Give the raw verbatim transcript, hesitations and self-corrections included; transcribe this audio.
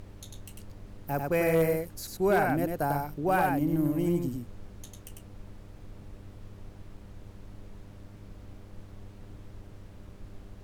àpẹẹrẹ square mẹ́ta wà nínú ríǹgì.